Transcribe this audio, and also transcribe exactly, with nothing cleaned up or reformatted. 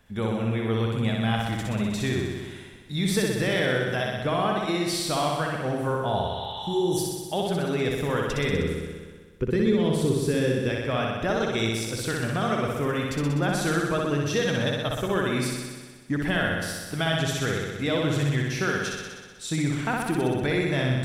ago when we were looking at Matthew twenty-two. You said there that God is sovereign over all, who's ultimately authoritative. But then you also said that God delegates a certain amount of authority to lesser but legitimate authorities, your parents, the magistrate, the elders in your church. So you have to obey them